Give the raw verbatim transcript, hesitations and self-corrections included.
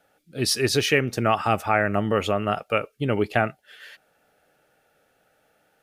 it's it's a shame to not have higher numbers on that, but you know we can't